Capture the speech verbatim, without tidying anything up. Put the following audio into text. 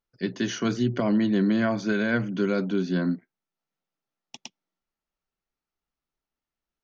Étaient choisis parmi les meilleurs élèves de la deuxième.